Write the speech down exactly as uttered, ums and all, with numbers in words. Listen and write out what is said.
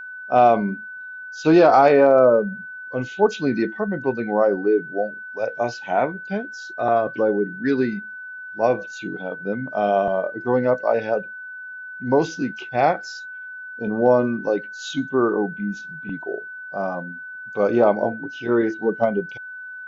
Um, so yeah, I uh, unfortunately the apartment building where I live won't let us have pets, uh, but I would really love to have them. Uh, growing up, I had mostly cats and one like super obese beagle. Um, but yeah, I'm, I'm curious what kind of